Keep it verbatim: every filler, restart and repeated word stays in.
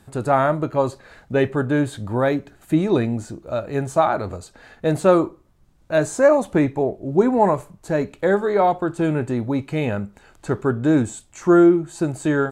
to time because they produce great feelings uh, inside of us. And so as salespeople, we want to take every opportunity we can to produce true, sincere